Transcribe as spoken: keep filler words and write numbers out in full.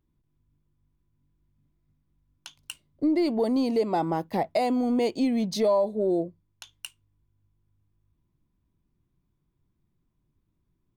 Ndị Igbo niile ma maka emume iri ji ọhụụ.